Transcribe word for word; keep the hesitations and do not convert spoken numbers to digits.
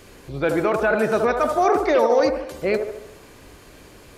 Su servidor Charlie Zazueta, porque hoy... Eh,